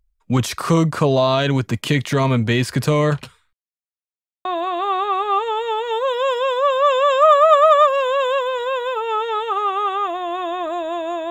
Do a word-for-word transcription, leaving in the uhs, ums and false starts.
which could collide with the kick drum and bass guitar.